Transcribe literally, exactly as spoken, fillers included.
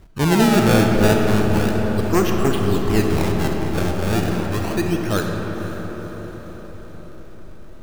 In the name of that, the first person was Sidney Carton.